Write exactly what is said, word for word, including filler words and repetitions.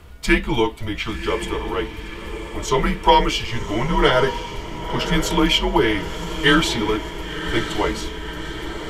Take a look to make sure the job's done right. When somebody promises you to go into an attic, push the insulation away, air seal it, think twice.